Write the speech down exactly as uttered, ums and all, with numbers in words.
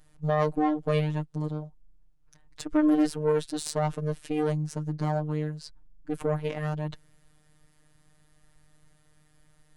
Malgrat waited a little, to permit his words to soften the feelings of the Delawares, before he added,